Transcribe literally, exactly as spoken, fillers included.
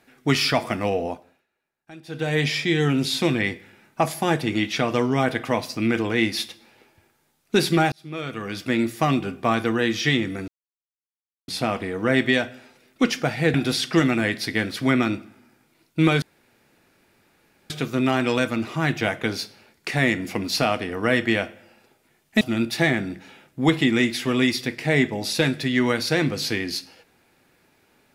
with shock and awe. And today Shia and Sunni are fighting each other right across the Middle East. This mass murder is being funded by the regime in Saudi Arabia, which beheads and discriminates against women. Most of the nine eleven hijackers came from Saudi Arabia. In two thousand ten, WikiLeaks released a cable sent to U S embassies